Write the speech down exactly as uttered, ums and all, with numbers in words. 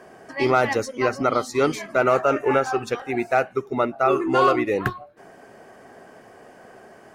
imatges i les narracions denoten una subjectivitat documental molt evident.